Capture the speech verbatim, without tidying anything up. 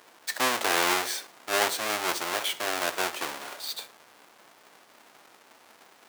School days, Rosie was a national level gymnast.